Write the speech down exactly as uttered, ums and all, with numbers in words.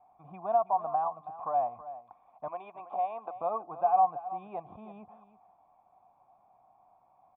and he went up on the mountain to pray. And when evening came, the boat was out on the sea, and he